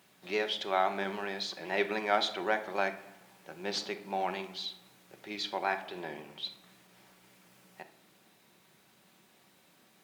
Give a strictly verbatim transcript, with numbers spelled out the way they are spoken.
gives to our memories, enabling us to recollect the mystic mornings, the peaceful afternoons,